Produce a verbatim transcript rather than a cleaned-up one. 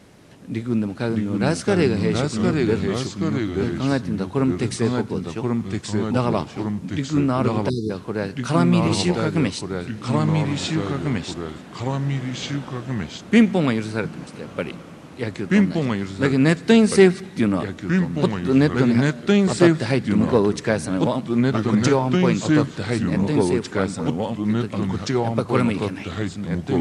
陸軍でも海軍でもライスカレーが兵食によって考えてみたらこれも適正国交でしょ。だから陸軍のある部隊がこれ辛み入り汁革命して辛み入り汁革命して辛み入り汁革命してピンポンが許されてましたやっぱり野球と同じ。だけどネットインセーフっていうのはポッとネットに当たって入って向こうが打ち返さないこっち側ワンポイントネットインセーフワンポイントやっぱりこれもいけない。